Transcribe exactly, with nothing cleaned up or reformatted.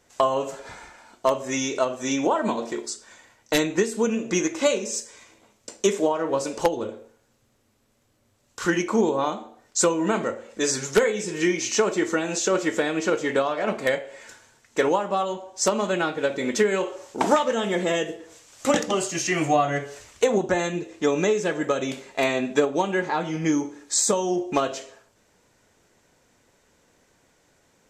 of, of, the, of the water molecules. And this wouldn't be the case if water wasn't polar. Pretty cool, huh? So remember, this is very easy to do. You should show it to your friends, show it to your family, show it to your dog, I don't care. Get a water bottle, some other non-conducting material, rub it on your head, put it close to a stream of water, it will bend, you'll amaze everybody, and they'll wonder how you knew so much